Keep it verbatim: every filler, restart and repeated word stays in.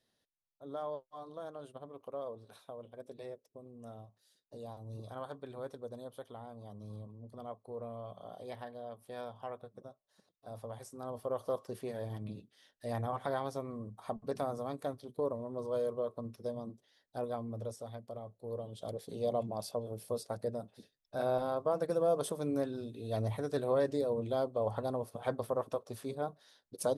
لا والله انا مش بحب القراءه وال- او الحاجات اللي هي بتكون آه، يعني انا بحب الهوايات البدنيه بشكل عام، يعني ممكن العب كوره، آه، اي حاجه فيها حركه كده. آه، فبحس ان انا بفرغ طاقتي فيها يعني. يعني اول حاجه مثلا حبيتها زمان كانت الكوره، من وانا صغير بقى كنت دايما ارجع من المدرسه احب العب كوره، مش عارف ايه، العب مع اصحابي في الفسحه كده. آه بعد كده بقى بشوف ان ال... يعني حته الهوايه دي او اللعب او حاجه انا بحب افرغ طاقتي فيها